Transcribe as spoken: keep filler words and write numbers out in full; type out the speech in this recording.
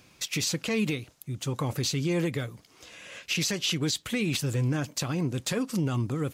Tshisekedi, who took office a year ago. She said she was pleased that in that time the total number of